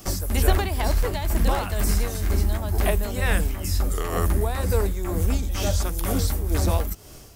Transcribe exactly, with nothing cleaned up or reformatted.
Did somebody help you guys to do but it, or did you, did you know how to at build the end, it? Whether you reach some useful result